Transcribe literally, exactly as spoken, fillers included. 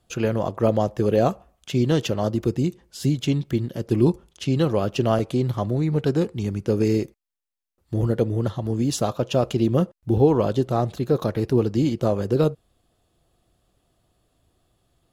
ශ්‍රීලංකානු අග්‍රාමාත්‍යවරයා චීන ජනාධිපති සී ජින්පින් ඇතුළු චීන රාජ්‍ය නායකයින් හමුවීමටද නියමිත වේ. මුහුණට මුහුණ හමු වී සාකච්ඡා කිරීම බොහෝ රාජතාන්ත්‍රික කටයුතුවලදී ඉතා වැදගත්